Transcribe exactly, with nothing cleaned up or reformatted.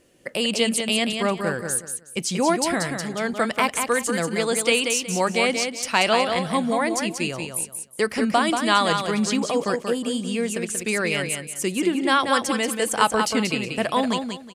Agents, agents and, and brokers. brokers. It's your, it's your turn, turn to learn, to learn from, from experts in the real estate, estate mortgage, mortgage, title, and home warranty, warranty fields. fields. Their combined, combined knowledge, knowledge brings you over eighty years of experience, so you do not want to miss this opportunity that only